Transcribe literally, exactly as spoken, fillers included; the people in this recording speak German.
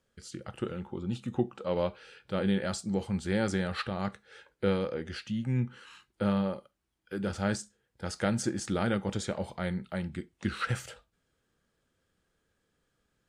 jetzt die aktuellen Kurse nicht geguckt, aber da in den ersten Wochen sehr, sehr stark äh, gestiegen. Äh, das heißt, das Ganze ist leider Gottes ja auch ein, ein Ge- Geschäft.